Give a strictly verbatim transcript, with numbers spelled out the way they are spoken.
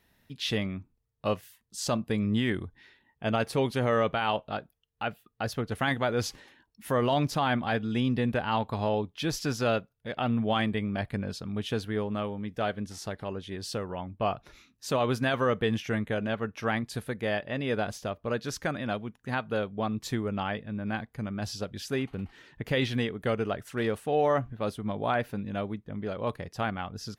teaching of something new. And I talked to her about, uh, I've I spoke to Frank about this. For a long time, I leaned into alcohol just as a unwinding mechanism, which, as we all know, when we dive into psychology, is so wrong. But so I was never a binge drinker, never drank to forget, any of that stuff. But I just kind of, you know, would have the one, two a night, and then that kind of messes up your sleep. And occasionally it would go to like three or four if I was with my wife, and, you know, we'd then be like, well, okay, time out. This is